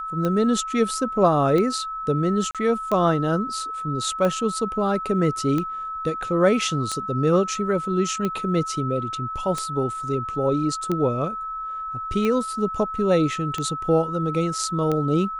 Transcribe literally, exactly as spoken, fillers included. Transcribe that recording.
from the Ministry of Supplies, the Ministry of Finance, from the Special Supply Committee, declarations that the Military Revolutionary Committee made it impossible for the employees to work, appeals to the population to support them against Smolny,